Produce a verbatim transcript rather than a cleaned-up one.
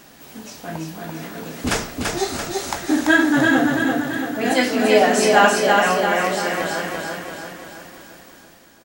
That's funny. I remember this. We took you, yes, that's, that's, that's, that's, that's.